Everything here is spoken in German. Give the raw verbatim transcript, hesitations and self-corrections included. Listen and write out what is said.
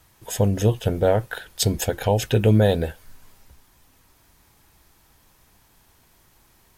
von Württemberg zum Verkauf der Domäne.